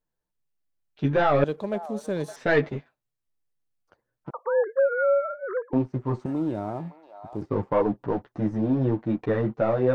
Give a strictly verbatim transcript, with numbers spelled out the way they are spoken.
Que da hora. Como é que funciona esse site? Como se fosse um I A. A pessoa fala o promptzinho, o que quer e tal, e